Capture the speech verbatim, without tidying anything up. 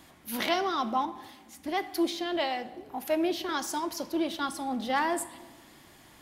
Vraiment bon. C'est très touchant. Le... On fait mes chansons, puis surtout les chansons de jazz.